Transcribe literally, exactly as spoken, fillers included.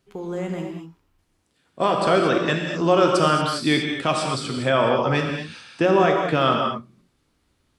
learning. Oh, totally. And a lot of the times, your customers from hell, I mean, they're like, um,